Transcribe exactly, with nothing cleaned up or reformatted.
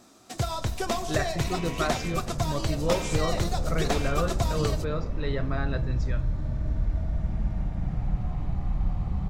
La actitud de Fazio motivó que otros reguladores europeos le llamaran la atención.